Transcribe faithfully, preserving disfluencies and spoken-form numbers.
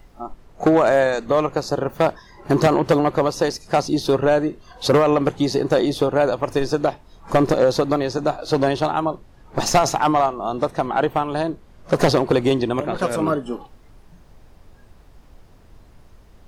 kuwa doolarka sarrifa intaan u tagno kaba sayska kaas ii soo raadi sarwaal lambarkiisa inta ii soo raadi afartan iyo saddex soddon iyo saddex soddon iyo shan camal wax saas camal aan dadka macrifaan lahayn dadkaas aan kala geen jirnay markaan Soomaali joogto